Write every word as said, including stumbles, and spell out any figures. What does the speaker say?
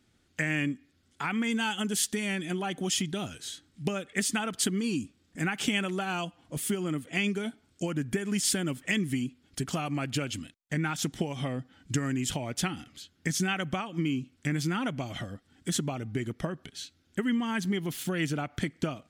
And I may not understand and like what she does, but it's not up to me. And I can't allow a feeling of anger or the deadly sin of envy to cloud my judgment and not support her during these hard times. It's not about me and it's not about her. It's about a bigger purpose. It reminds me of a phrase that I picked up